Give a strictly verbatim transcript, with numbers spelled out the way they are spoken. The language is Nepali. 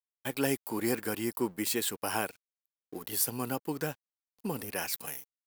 ग्राहकलाई कुरियर गरिएको विशेष उपहार उनीसम्म नपुग्दा म निराश भएँ।